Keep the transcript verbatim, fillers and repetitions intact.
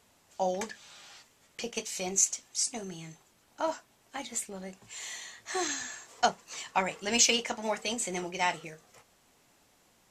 old picket-fenced snowman. Oh, I just love it. Oh, all right, let me show you a couple more things and then we'll get out of here.